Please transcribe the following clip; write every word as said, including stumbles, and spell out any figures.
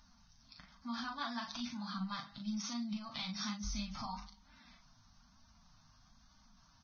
Muhammad Latif Muhammad, Vincent Liu and Han Se Po.